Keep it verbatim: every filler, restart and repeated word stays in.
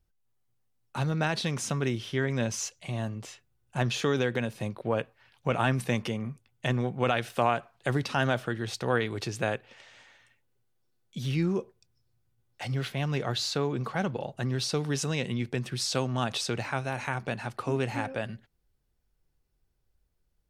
I'm imagining somebody hearing this, and I'm sure they're going to think what what I'm thinking and what I've thought every time I've heard your story, which is that you and your family are so incredible and you're so resilient and you've been through so much. So to have that happen, have COVID happen,